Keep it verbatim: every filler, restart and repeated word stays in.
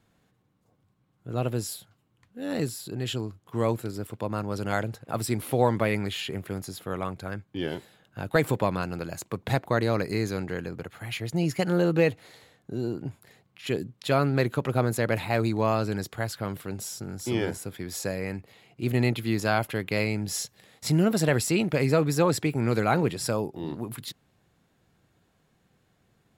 A lot of his yeah, his initial growth as a football man was in Ireland. Obviously informed by English influences for a long time. Yeah. Uh, great football man nonetheless. But Pep Guardiola is under a little bit of pressure, isn't he? He's getting a little bit... Uh, John made a couple of comments there about how he was in his press conference and some yeah. of the stuff he was saying. Even in interviews after games. See, none of us had ever seen, but he's always, he's always speaking in other languages. So, mm. which,